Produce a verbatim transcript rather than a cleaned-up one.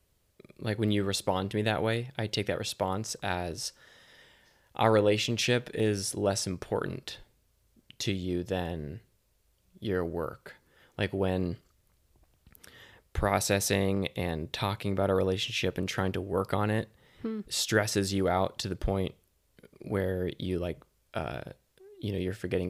like when you respond to me that way, I take that response as our relationship is less important to you than your work. Like when processing and talking about a relationship and trying to work on it hmm. stresses you out to the point where you like, uh, you know, you're forgetting